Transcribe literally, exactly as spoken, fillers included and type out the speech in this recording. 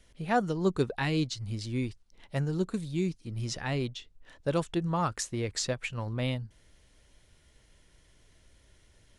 He had the look of age in his youth, and the look of youth in his age, that often marks the exceptional man.